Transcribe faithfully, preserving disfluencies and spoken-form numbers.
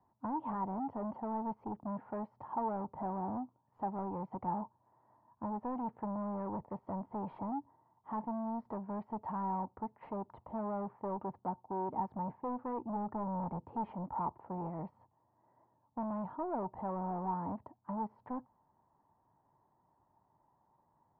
I hadn't until I received my first Hello pillow several years ago. I was already familiar with the sensation, having used a versatile brick-shaped pillow filled with buckwheat as my favorite yoga and meditation prop for years. When my Hello pillow arrived, I was struck